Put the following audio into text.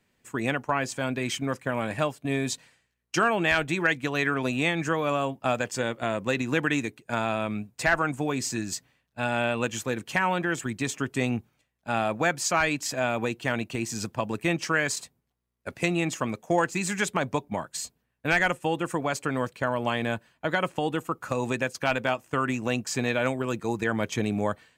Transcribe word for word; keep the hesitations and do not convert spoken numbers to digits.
Free Enterprise Foundation, North Carolina Health News, Journal Now, Deregulator, Leandro, uh, that's uh, uh, Lady Liberty, the um, Tavern Voices, uh, Legislative Calendars, Redistricting uh, Websites, uh, Wake County Cases of Public Interest, Opinions from the Courts. These are just my bookmarks. And I got a folder for Western North Carolina. I've got a folder for COVID. That's got about thirty links in it. I don't really go there much anymore.